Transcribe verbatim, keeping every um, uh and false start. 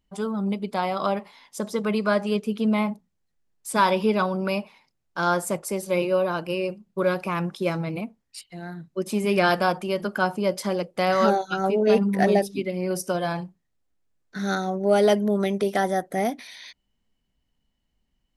जो हमने बिताया। और सबसे बड़ी बात ये थी कि मैं सारे ही राउंड में सक्सेस रही और आगे पूरा कैम्प किया मैंने। अच्छा। वो चीजें याद आती है तो काफी अच्छा लगता है, और हाँ काफी वो फन एक मोमेंट्स अलग, भी रहे उस दौरान। हाँ वो अलग मोमेंट एक आ जाता है।